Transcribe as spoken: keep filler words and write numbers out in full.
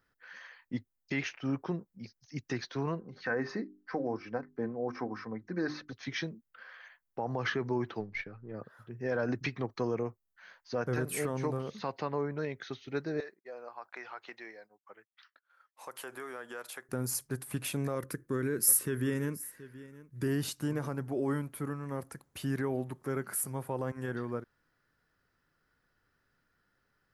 It Takes Two'nun It It Takes Two'nun hikayesi çok orijinal. Benim o çok hoşuma gitti. Bir de Split Fiction bambaşka bir boyut olmuş ya. Ya herhalde pik noktaları o. Zaten Evet, şu en çok anda satan oyunu en kısa sürede ve yani hak, hak ediyor yani o parayı. hak ediyor ya, gerçekten Split Fiction'da artık böyle seviyenin değiştiğini, hani bu oyun türünün artık piri oldukları kısma falan geliyorlar.